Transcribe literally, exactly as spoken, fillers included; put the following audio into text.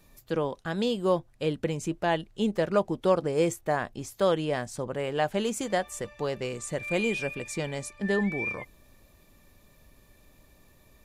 Nuestro amigo, el principal interlocutor de esta historia sobre la felicidad, se puede ser feliz. Reflexiones de un burro.